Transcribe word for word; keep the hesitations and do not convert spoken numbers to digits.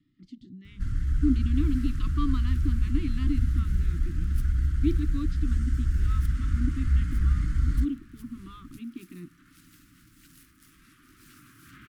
படிச்சுட்டு இருந்தேன் அப்படின்னு உனக்கு எங்கள் அப்பா அம்மாலாம் இருக்காங்கன்னா எல்லாரும் இருக்காங்க அப்படின்னு. வீட்டில் கோச்சிட்டு வந்துட்டீங்களா, நான் கொண்டு போய் விடட்டுமா, ஊருக்கு போகணுமா அப்படின்னு கேட்குறாரு.